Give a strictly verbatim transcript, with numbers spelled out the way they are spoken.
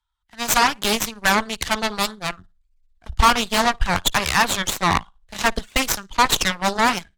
And as I, gazing round me, come among them, upon a yellow pouch I azure saw, that had the face and posture of a lion,